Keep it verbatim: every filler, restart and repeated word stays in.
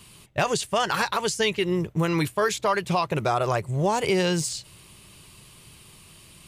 That was fun. I, I was thinking when we first started talking about it, like, what is